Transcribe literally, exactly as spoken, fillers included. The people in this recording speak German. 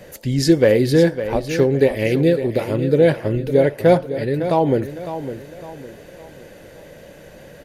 Auf diese Weise hat schon der eine oder andere Handwerker einen Daumen.